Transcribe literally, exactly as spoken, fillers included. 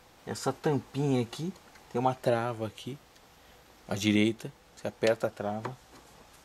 essa tampinha aqui, tem uma trava aqui à direita, você aperta a trava,